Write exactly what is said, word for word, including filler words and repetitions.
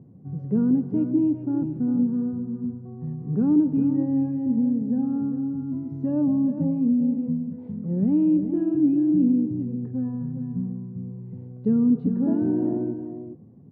He's gonna take me far from home. I'm gonna be there in his arms. So baby, there ain't no need to cry. Don't you cry.